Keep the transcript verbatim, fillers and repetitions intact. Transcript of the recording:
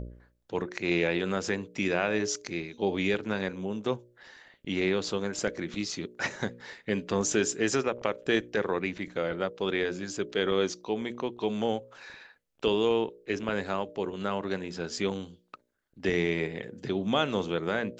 porque hay unas entidades que gobiernan el mundo y ellos son el sacrificio. Entonces, esa es la parte terrorífica, ¿verdad? Podría decirse, pero es cómico como todo es manejado por una organización de, de humanos, ¿verdad? Entonces,